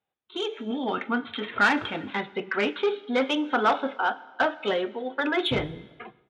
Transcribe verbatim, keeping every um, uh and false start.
Keith Ward once described him as the greatest living philosopher of global religion.